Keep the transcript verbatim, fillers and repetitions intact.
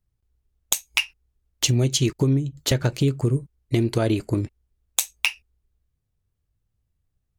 Kimwe ky'ikumi ky'akakiikuru n'emitwaro ikumi.